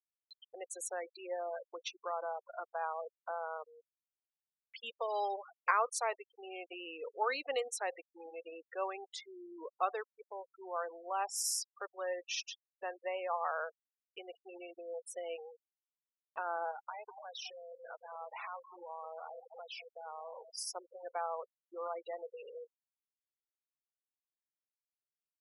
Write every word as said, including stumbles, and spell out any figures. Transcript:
And it's this idea, which you brought up, about um, people outside the community or even inside the community going to other people who are less privileged than they are in the community and saying, uh, I have a question about how you are, I have a question about something about your identity.